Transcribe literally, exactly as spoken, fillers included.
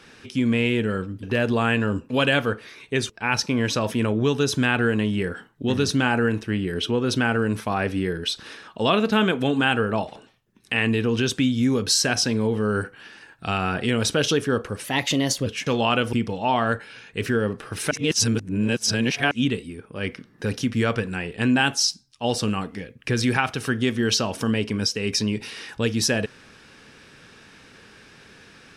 you made or deadline or whatever is asking yourself, you know, will this matter in a year? Will mm-hmm. this matter in three years? Will this matter in five years? A lot of the time it won't matter at all. And it'll just be you obsessing over, uh, you know, especially if you're a perfectionist, which a lot of people are. If you're a perfectionist, it's going to eat at you, like to keep you up at night. And that's also not good because you have to forgive yourself for making mistakes. And you, like you said,